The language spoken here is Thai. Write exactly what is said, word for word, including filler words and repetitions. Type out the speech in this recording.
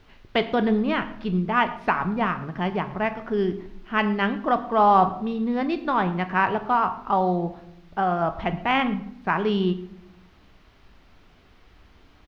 เป็ดตัวหนึ่งเนี่ยกินได้สามอย่างนะคะอย่างแรกก็คือหั่นหนังกรอบๆมีเนื้อนิดหน่อยนะคะแล้วก็เอาเอ่อแผ่นแป้งสาลี